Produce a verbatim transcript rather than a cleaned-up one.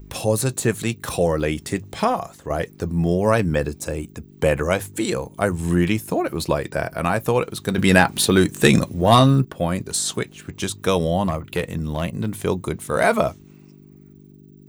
positively correlated path, right? The more I meditate, the better I feel. I really thought it was like that. And I thought it was going to be an absolute thing. At one point, the switch would just go on. I would get enlightened and feel good forever.